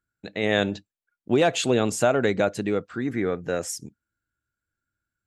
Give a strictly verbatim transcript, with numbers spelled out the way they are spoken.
And we actually on Saturday got to do a preview of this.